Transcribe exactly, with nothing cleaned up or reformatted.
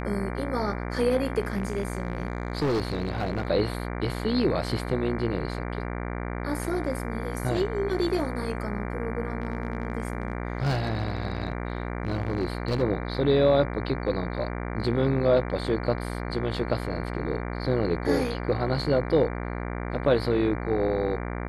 うん、今流行りって感じですよね。そうですよね。はい。なんか、S、エスイー はシステムエンジニアでしたっけ？あ、そうですね。エスイー よりではないかな、プログラマーですね。はいはいはいはい。なるほどです。いやでも、それはやっぱ結構なんか、自分がやっぱ就活、自分就活生なんですけど、そういうのでこうはい。聞く話だと、やっぱりそういうこう、